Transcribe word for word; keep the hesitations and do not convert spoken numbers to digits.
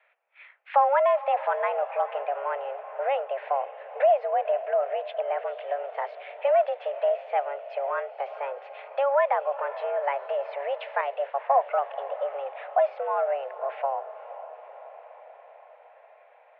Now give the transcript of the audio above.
For Wednesday for nine o'clock in the morning, rain dey fall. Breeze wey dey blow reach eleven kilometers. Humidity dey seventy-one percent. The weather go continue like this reach Friday for four o'clock in the evening, where small rain go fall.